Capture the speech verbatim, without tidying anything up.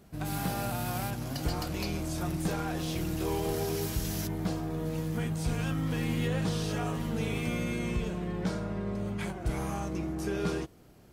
那你藏在心动，每天每夜想你。